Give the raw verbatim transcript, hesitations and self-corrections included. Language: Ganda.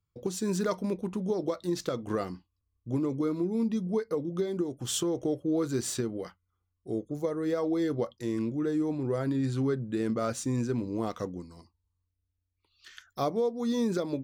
Okusinziira ku mukutu gwe ogwa Instagram, guno gwe mulundi gwe ogugenda okusooka okuwozesebwa okuva lwe yaweebwa engule y'omulwanirizi w'eddembe asinze mu mwaka guno. Ab'obuyinza mu